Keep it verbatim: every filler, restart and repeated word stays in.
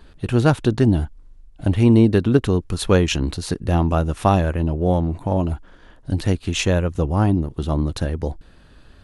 It was after dinner, and he needed little persuasion to sit down by the fire in a warm corner and take his share of the wine that was on the table.